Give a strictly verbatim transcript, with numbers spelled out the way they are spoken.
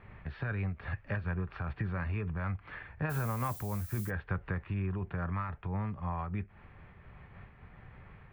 szerint ezerötszáztizenhétben ezen a napon függesztette ki Luther Márton a